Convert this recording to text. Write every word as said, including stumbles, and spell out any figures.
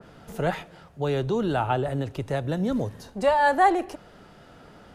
يفرح ويدل على أن الكتاب لم يمت. جاء ذلك